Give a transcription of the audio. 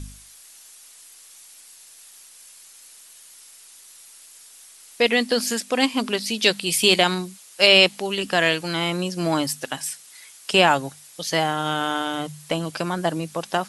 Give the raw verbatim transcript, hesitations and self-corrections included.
Pero entonces, por ejemplo, si yo quisiera mm, eh, publicar alguna de mis muestras, ¿qué hago? O sea, tengo que mandar mi portafolio